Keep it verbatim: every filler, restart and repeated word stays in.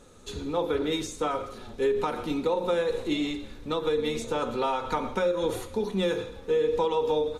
Nowe miejsca parkingowe i nowe miejsca dla kamperów, kuchnię polową.